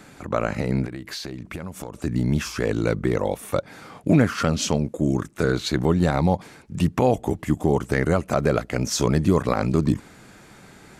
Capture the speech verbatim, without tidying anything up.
Barbara Hendricks e il pianoforte di Michel Béroff. Una chanson courte, se vogliamo, di poco più corta in realtà della canzone di Orlando di